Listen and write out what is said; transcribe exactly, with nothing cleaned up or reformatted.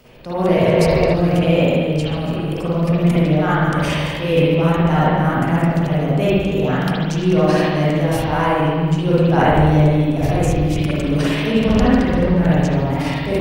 dove un settore che diciamo, economicamente rilevante e riguarda una gran quantità di addetti e anche un giro eh, di affari, un giro di, di, di affari significativo. È importante per una ragione.